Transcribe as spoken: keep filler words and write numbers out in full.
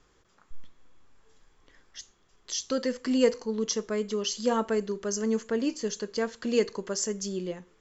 что ты в клетку лучше пойдешь я пойду позвоню в полицию чтоб тебя в клетку посадили